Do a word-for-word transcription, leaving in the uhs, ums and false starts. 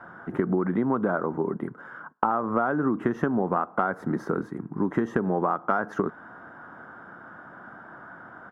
که بریدیم و در آوردیم. اول روکش موقت میسازیم. روکش موقت رو